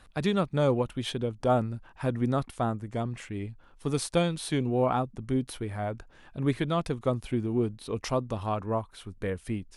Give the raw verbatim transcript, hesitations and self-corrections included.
I do not know what we should have done had we not found the gum tree, for the stones soon wore out the boots we had, and we could not have gone through the woods or trod the hard rocks with bare feet.